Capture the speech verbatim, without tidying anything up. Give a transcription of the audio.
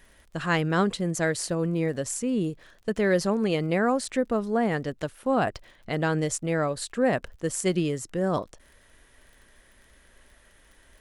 The high mountains are so near the sea that there is only a narrow strip of land at the foot, and on this narrow strip the city is built.